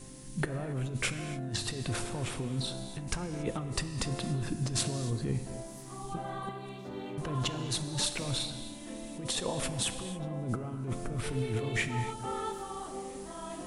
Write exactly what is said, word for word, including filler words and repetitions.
got out of the train in a state of thoughtfulness, entirely untainted with disloyalty, that jealous mistrust which so often springs on the ground of perfect devotion.